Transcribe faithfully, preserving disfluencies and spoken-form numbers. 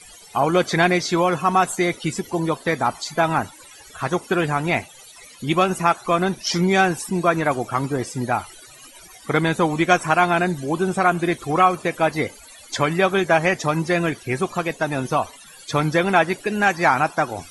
아울러 지난해 시월 하마스의 기습 공격 때 납치당한 가족들을 향해 이번 사건은 중요한 순간이라고 강조했습니다. 그러면서 우리가 사랑하는 모든 사람들이 돌아올 때까지 전력을 다해 전쟁을 계속하겠다면서 전쟁은 아직 끝나지 않았다고